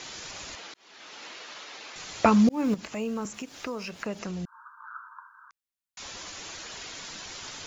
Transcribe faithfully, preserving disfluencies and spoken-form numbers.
по-моему твои мозги тоже к этому